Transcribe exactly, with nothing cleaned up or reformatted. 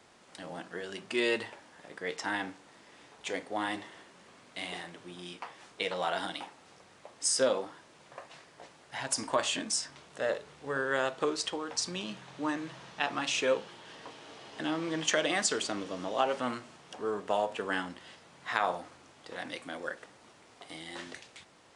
It went really good. I had a great time. Drank wine, and we ate a lot of honey. So, I had some questions that were uh, posed towards me when at my show, and I'm going to try to answer some of them. A lot of them were revolved around how did I make my work, and